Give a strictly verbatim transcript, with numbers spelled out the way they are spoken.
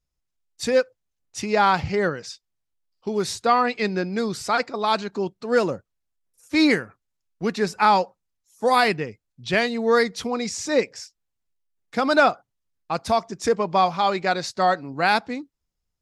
Tip T I Harris, who is starring in the new psychological thriller Fear, which is out Friday, January twenty-sixth. Coming up, I'll talk to Tip about how he got his start in rapping,